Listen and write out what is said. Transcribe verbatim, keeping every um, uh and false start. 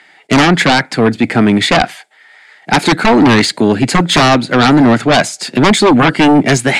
and on track towards becoming a chef. After culinary school, he took jobs around the Northwest, eventually working as the